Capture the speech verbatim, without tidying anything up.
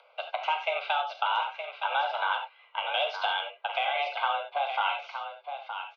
The potassium feldspar, amonzonite, and moonstone are various coloured perfluxides.